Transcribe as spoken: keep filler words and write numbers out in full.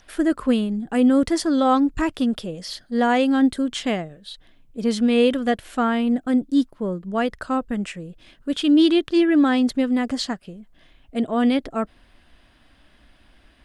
For the Queen, I notice a long packing case lying on two chairs. It is made of that fine, unequalled white carpentry which immediately reminds me of Nagasaki, and on it are